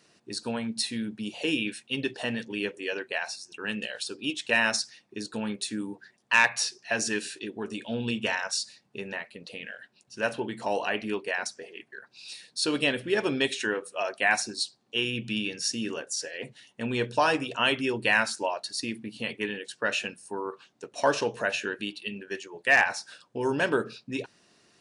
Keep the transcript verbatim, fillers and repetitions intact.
is going to behave independently of the other gases that are in there. So each gas is going to act as if it were the only gas in that container. So that's what we call ideal gas behavior. So again, if we have a mixture of uh, gases A, B, and C, let's say, and we apply the ideal gas law to see if we can't get an expression for the partial pressure of each individual gas, well, remember, the